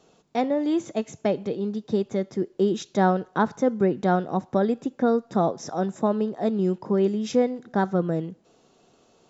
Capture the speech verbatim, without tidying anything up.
analyst expect the indicator to edge down after breakdown of political talks on forming a new coalition government